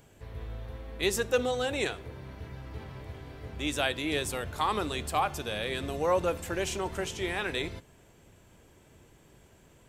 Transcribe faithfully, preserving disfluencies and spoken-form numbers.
Is it the millennium? These ideas are commonly taught today in the world of traditional Christianity.